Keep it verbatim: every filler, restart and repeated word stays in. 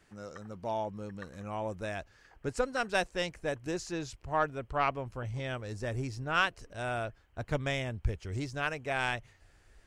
and the, and the ball movement and all of that. But sometimes I think that this is part of the problem for him, is that he's not uh, a command pitcher. He's not a guy